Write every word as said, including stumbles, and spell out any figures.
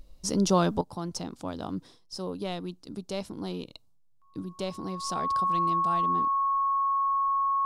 enjoyable content for them. So yeah, we we definitely we definitely have started covering the environment.